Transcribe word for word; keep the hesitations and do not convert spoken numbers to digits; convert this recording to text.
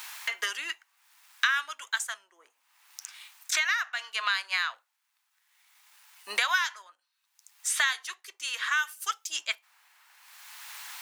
de rue Amadou Assane Ndoye cela bange ma nyaaw ndewa ɗon sa jokkiti ha fotti e